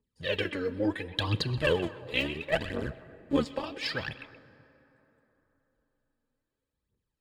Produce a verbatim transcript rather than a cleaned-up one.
Editor Morgan Dontonville, and the editor was Bob Schreck.